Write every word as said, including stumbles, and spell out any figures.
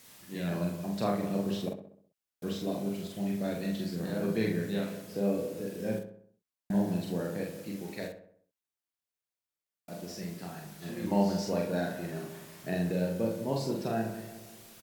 You know, and I'm talking upper slot, upper slot, which was twenty-five inches or, yeah. or bigger. Yeah. So that, that moments where I've had people catch at the same time, and moments like that, you know. And uh, but most of the time,